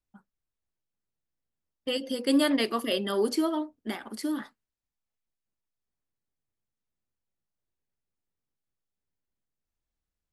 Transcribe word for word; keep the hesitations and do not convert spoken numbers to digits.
Thế thế cái nhân đấy có phải nấu trước không? Đảo trước à?